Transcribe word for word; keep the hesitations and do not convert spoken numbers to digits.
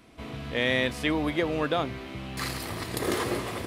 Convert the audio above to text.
and see what we get when we're done.